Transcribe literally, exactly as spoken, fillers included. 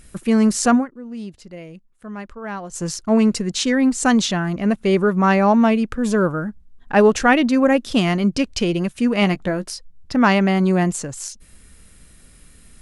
for feeling somewhat relieved today from my paralysis owing to the cheering sunshine and the favor of my almighty preserver, I will try to do what I can in dictating a few anecdotes to my amanuensis.